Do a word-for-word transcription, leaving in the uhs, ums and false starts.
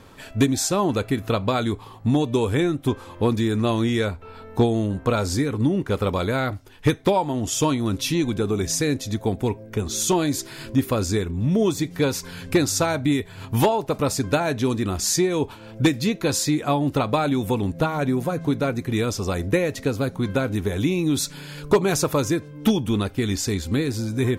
Demissão daquele trabalho modorrento onde não ia com prazer nunca trabalhar. Retoma um sonho antigo de adolescente de compor canções, de fazer músicas. Quem sabe volta para a cidade onde nasceu, dedica-se a um trabalho voluntário, vai cuidar de crianças aidéticas, vai cuidar de velhinhos, começa a fazer tudo naqueles seis meses e de repente